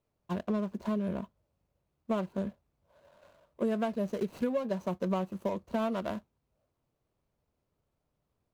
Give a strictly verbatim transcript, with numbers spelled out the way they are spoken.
Men varför tränar du då? Varför? Och jag verkligen så ifrågasatte varför folk tränade.